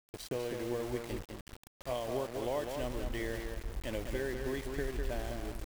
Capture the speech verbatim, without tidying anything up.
facility where we can uh, work a large number of deer in a very brief period of time with